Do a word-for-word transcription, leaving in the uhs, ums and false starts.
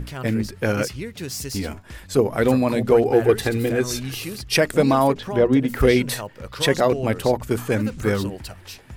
and uh, yeah. So I don't want to go over ten minutes. Check them out. They're really great. Check out my talk with them. They're